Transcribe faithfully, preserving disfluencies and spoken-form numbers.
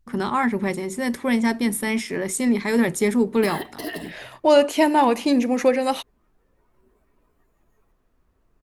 可能二十块钱，现在突然一下变三十了，心里还有点接受不了呢。我的天呐，我听你这么说，真的好。